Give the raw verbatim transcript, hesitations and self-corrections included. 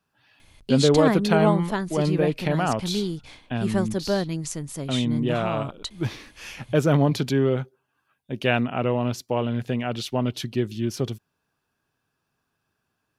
than Each they were at the time when they came out. Camille, and, he felt a burning sensation I mean, in yeah, the heart. As I want to do, a, again, I don't want to spoil anything. I just wanted to give you sort of